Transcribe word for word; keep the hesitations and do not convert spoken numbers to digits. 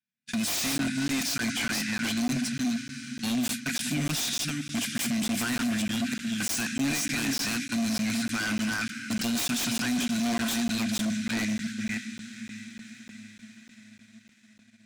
to the Syrian Secretary of Explorers System, which performs environmental, it's the only place that in the environment that does such a thing to the North Sea.